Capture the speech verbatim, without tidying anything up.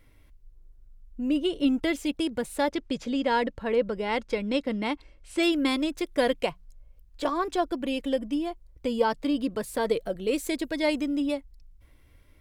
मिगी inter city बस्सा च पिछली राड फड़े बगैर चढ़ने कन्नै स्हेई मैह्नें च करक ऐ। चान चक्क ब्रेक लगदी ऐ ते यात्री गी बस्सा दे अगले हिस्से च पजाई दिंदी ऐ।